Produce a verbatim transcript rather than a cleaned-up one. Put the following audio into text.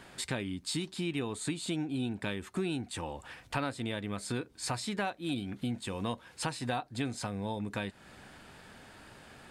司会地域医療推進委員会副委員長、田無にあります指田委員委員長の指田淳さんをお迎え。